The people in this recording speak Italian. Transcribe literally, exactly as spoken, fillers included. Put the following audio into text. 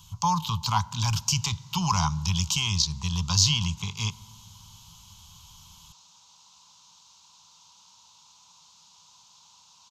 rapporto tra l'architettura delle chiese, delle basiliche e